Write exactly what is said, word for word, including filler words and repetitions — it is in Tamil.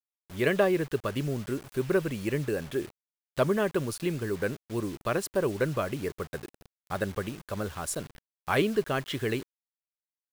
இரண்டாயிரத்து பதிமூன்று பிப்ரவரி இரண்டு அன்று தமிழ்நாட்டு முஸ்லிம்களுடன் ஒரு பரஸ்பர உடன்பாடு ஏற்பட்டது. அதன்படி கமல்ஹாசன் ஐந்து காட்சிகளை